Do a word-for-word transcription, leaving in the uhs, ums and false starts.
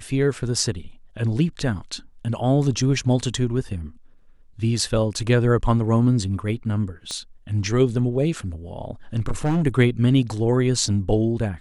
fear for the city, and leaped out, and all the Jewish multitude with him. These fell together upon the Romans in great numbers, and drove them away from the wall, and performed a great many glorious and bold acts.